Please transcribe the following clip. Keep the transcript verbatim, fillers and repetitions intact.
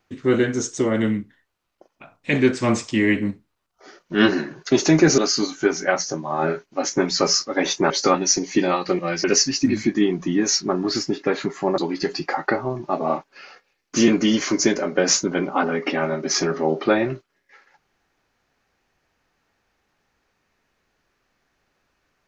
Äquivalent ist zu einem Ende zwanzigjährigen. Mhm. Ich denke, so, dass du so für das erste Mal was nimmst, was recht nah dran ist in vieler Art und Weise. Das Wichtige für D und D ist, man muss es nicht gleich von vorne so richtig auf die Kacke hauen, aber D und D funktioniert am besten, wenn alle gerne ein bisschen Roleplayen.